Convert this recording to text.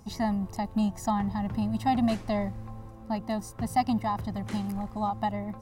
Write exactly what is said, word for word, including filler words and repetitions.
teach them techniques on how to paint. We try to make their, like those, the second draft of their painting look a lot better.